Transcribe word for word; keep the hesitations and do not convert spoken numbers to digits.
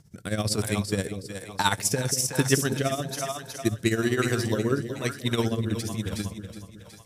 I also I think also that think that access to different jobs, the barrier has lowered. Like you no longer just need to just